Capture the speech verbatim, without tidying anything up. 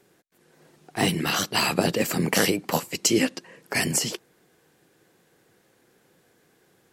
Ein Machthaber, der vom Krieg profitiert, kann sich